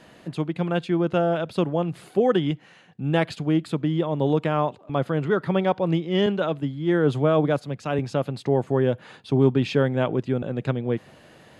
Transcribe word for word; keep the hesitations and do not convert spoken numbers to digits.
And so we'll be coming at you with uh, episode one forty next week, so be on the lookout, my friends. We are coming up on the end of the year as well. We got some exciting stuff in store for you, so we'll be sharing that with you in, in the coming week.